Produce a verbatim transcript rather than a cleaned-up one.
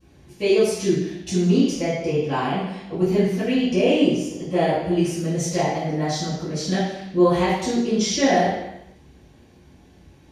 fails to, to meet that deadline, within three days, the police minister and the national commissioner will have to ensure